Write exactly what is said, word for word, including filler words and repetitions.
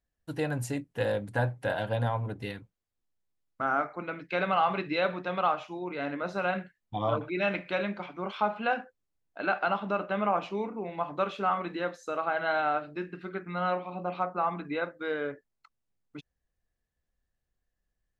صوتي انا نسيت آه، بتاعت اغاني عمرو دياب. ما كنا بنتكلم عن عمرو دياب وتامر عاشور، يعني مثلا لو اه. جينا نتكلم كحضور حفله، لا انا احضر تامر عاشور وما احضرش لعمرو دياب. الصراحه انا ضد فكره ان انا اروح احضر حفله عمرو دياب.